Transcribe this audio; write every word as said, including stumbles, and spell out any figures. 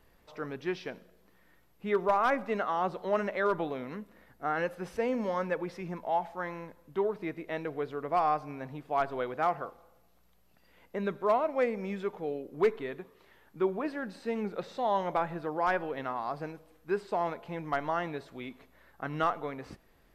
magician. He arrived in Oz on an air balloon, uh, and it's the same one that we see him offering Dorothy at the end of Wizard of Oz, and then he flies away without her. In the Broadway musical Wicked, the wizard sings a song about his arrival in Oz, and this song that came to my mind this week, I'm not going to sing.